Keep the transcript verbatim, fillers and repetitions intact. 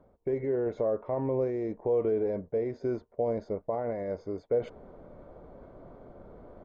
figures are commonly quoted in basis points in finance, especially